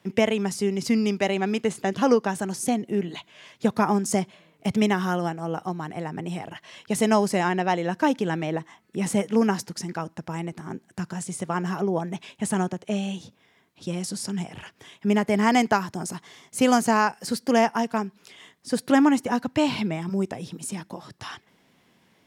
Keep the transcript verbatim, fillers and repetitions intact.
perimäsynni, synnin perimä, miten sitä nyt haluukaan sanoa sen ylle, joka on se, että minä haluan olla oman elämäni Herra. Ja se nousee aina välillä kaikilla meillä ja se lunastuksen kautta painetaan takaisin se vanha luonne ja sanotaan, että ei, Jeesus on Herra. Ja minä teen hänen tahtonsa. Silloin sä, susta tulee, aika, susta tulee monesti aika pehmeä muita ihmisiä kohtaan.